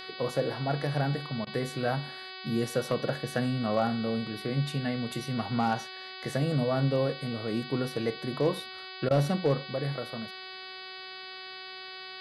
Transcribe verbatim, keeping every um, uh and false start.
O sea, las marcas grandes como Tesla y estas otras que están innovando, inclusive en China hay muchísimas más que están innovando en los vehículos eléctricos, lo hacen por varias razones.